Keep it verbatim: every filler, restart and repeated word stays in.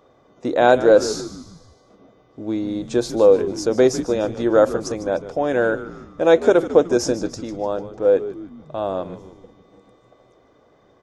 the address we just loaded. So basically I'm dereferencing that pointer, and I could have put this into T one, but um,